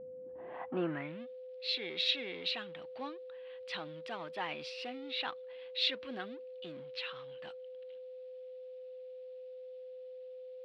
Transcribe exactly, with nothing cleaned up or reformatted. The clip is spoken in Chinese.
你们是世上的光，曾照在身上，是不能隐藏的。